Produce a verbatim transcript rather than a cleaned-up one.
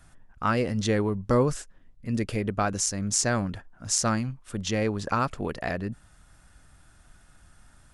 I and J were both indicated by the same sound. A sign for J was afterward added.